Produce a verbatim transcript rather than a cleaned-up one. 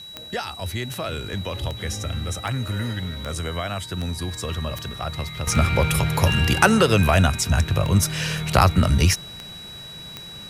Ja, auf jeden Fall in Bottrop gestern. Das Anglühen. Also wer Weihnachtsstimmung sucht, sollte mal auf den Rathausplatz nach Bottrop kommen. Die anderen Weihnachtsmärkte bei uns starten am nächsten